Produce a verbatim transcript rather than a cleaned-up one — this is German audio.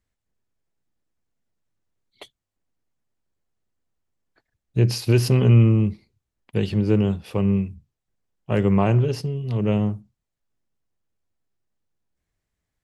Jetzt Wissen in welchem Sinne? Von Allgemeinwissen oder?